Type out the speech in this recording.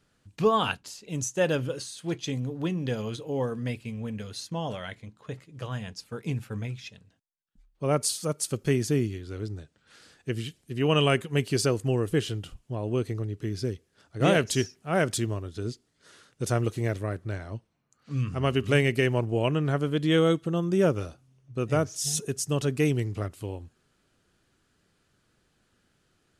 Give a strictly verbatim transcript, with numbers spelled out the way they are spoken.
But instead of switching windows or making windows smaller, I can quick glance for information. Well, that's that's for P C use, though, isn't it? If you if you want to like make yourself more efficient while working on your P C, like yes. I have two, I have two monitors that I'm looking at right now. Mm. I might be playing a game on one and have a video open on the other, but that's exactly. It's not a gaming platform.